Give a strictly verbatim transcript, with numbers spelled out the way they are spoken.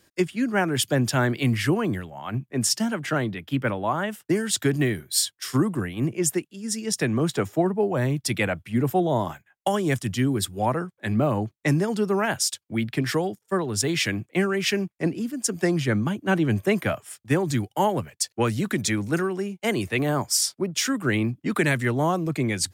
If you'd rather spend time enjoying your lawn instead of trying to keep it alive, there's good news. TruGreen is the easiest and most affordable way to get a beautiful lawn. All you have to do is water and mow, and they'll do the rest. Weed control, fertilization, aeration, and even some things you might not even think of. They'll do all of it, while you can do literally anything else. With TruGreen, you can have your lawn looking as